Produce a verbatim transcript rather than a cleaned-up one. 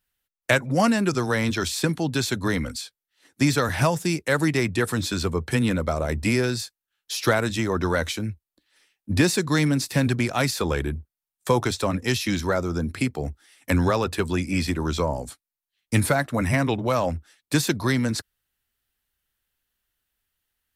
At one end of the range are simple disagreements. These are healthy, everyday differences of opinion about ideas, strategy, or direction. Disagreements tend to be isolated, focused on issues rather than people, and relatively easy to resolve. In fact, when handled well, disagreements